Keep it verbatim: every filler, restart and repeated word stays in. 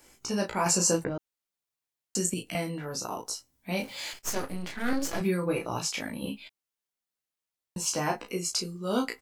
to the process of building. This is the end result, right? So in terms of your weight loss journey, the step is to look